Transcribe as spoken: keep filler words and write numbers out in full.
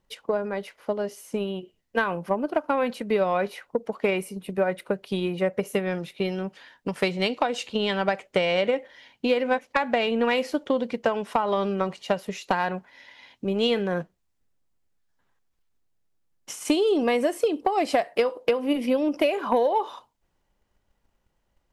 O médico falou assim, não, vamos trocar um antibiótico, porque esse antibiótico aqui já percebemos que não, não fez nem cosquinha na bactéria e ele vai ficar bem. Não é isso tudo que estão falando, não, que te assustaram. Menina, sim, mas assim, poxa, eu, eu vivi um terror.